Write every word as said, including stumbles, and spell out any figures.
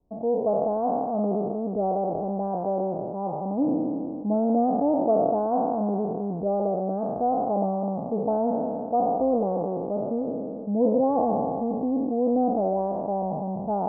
को पचास अमेरिकी डलर भन्दा बढी छ भने महिनाको पचास अमेरिकी डलर मात्र कमाउने उपाय पत्तो लागेपछि मुद्रास्फीति पूर्णतया कम हुन्छ।